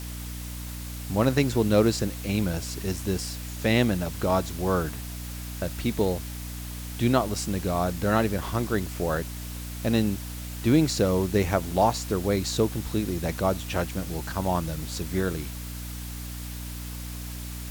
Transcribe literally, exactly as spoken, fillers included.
One of the things we'll notice in Amos is this famine of God's word, that people do not listen to God. They're not even hungering for it. And in doing so, they have lost their way so completely that God's judgment will come on them severely.